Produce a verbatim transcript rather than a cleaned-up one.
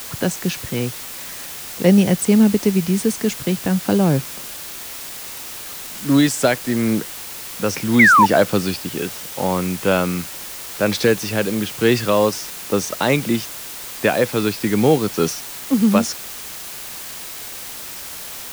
das Gespräch. Lenny, erzähl mal bitte, wie dieses Gespräch dann verläuft. Luis sagt ihm, dass Luis nicht eifersüchtig ist. Und ähm, dann stellt sich halt im Gespräch raus, dass eigentlich der eifersüchtige Moritz ist. Mhm. Was